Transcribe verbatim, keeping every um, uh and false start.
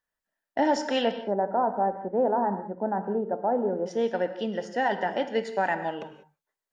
Ühest küljest ei ole kaasaegseid e-lahendusi kunagi liiga palju ja seega võib kindlasti öelda, et võiks parem olla.